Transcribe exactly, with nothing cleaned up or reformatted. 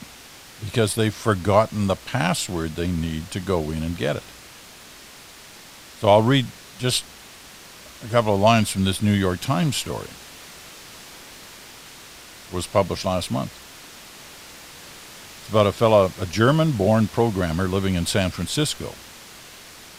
because they've forgotten the password they need to go in and get it. So I'll read just a couple of lines from this New York Times story. It was published last month. It's about a fellow, a German-born programmer living in San Francisco.